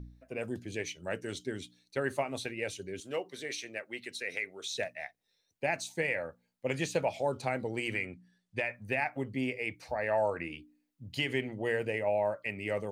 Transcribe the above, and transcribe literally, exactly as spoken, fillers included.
at every position, right? There's, there's Terry Fontenot said it yesterday. There's no position that we could say, hey, we're set at. That's fair, but I just have a hard time believing that that would be a priority given where they are and the other